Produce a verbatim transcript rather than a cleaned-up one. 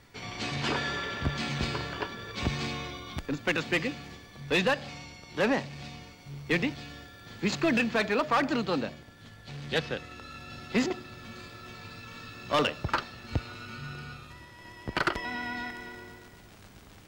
Inspector speaking. Is that రమే? ఏంటి visco drink ఫ్యాక్టరీలో fraud జరుగుతుందా? Yes sir. Is it? All right.